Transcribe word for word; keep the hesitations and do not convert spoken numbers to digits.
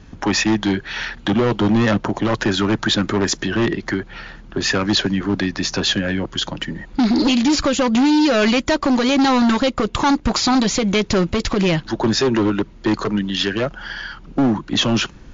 pour essayer de, de leur donner un peu que leur trésorerie puisse un peu respirer et que le service au niveau des, des stations et ailleurs puisse continuer. Ils disent qu'aujourd'hui, euh, l'État congolais n'a honoré que trente pour cent de cette dette euh, pétrolière. Vous connaissez le, le pays comme le Nigeria, où ils sont